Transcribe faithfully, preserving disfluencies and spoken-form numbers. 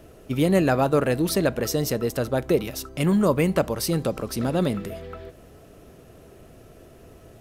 Si bien el lavado reduce la presencia de estas bacterias en un noventa por ciento aproximadamente,